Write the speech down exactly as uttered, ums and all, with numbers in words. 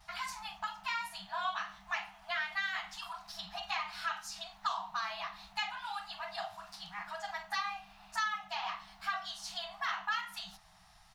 ถ้าฉันยังต้องแก้สี่รอบอ่ะหมายถึงงานหน้าที่คุณขิมให้แกทำชิ้นต่อไปอ่ะแกก็รู้อยู่ว่าเดี๋ยวคุณขิมอ่ะเขาจะมาแจ้งจ้างแกทำอีกชิ้นแบบบ้านสี